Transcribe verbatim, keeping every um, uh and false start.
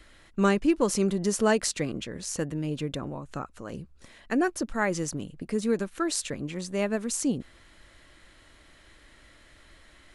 "My people seem to dislike strangers," said the major domo thoughtfully, "and that surprises me, because you are the first strangers they have ever seen."